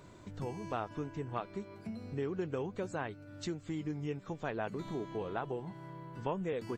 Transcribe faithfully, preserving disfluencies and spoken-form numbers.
Thố và Phương Thiên Họa Kích. Nếu đơn đấu kéo dài, Trương Phi đương nhiên không phải là đối thủ của Lã Bố. Võ nghệ của